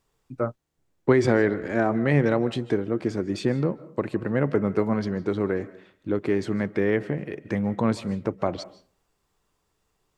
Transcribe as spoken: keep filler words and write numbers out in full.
Da. Pues a ver, a mí me genera mucho interés lo que estás diciendo, porque primero pues no tengo conocimiento sobre lo que es un E T F, eh, tengo un conocimiento parcial